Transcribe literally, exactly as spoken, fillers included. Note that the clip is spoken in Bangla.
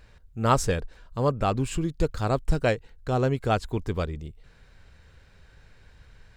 না স্যার, আমার দাদুর শরীরটা খারাপ থাকায় কাল আমি কাজ করতে পারিনি।